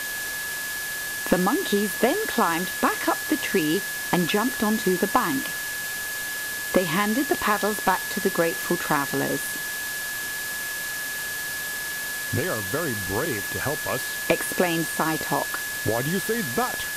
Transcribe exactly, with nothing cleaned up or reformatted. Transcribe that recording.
The monkeys then climbed back up the tree and jumped onto the bank. They handed the paddles back to the grateful travelers. "They are very brave to help us," explained Saitok. "Why do you say that?"